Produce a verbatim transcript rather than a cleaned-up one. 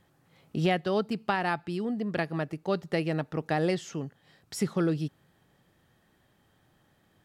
για το ότι παραποιούν την πραγματικότητα για να προκαλέσουν ψυχολογική